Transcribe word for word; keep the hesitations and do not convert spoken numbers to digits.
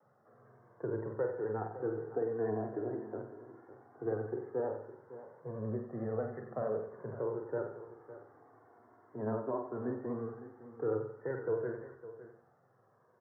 to the compressor or not. Does it stay in there and activate stuff? So that it's a step. And when you get the electric pilot to control the step, you know, it's also missing the air filters.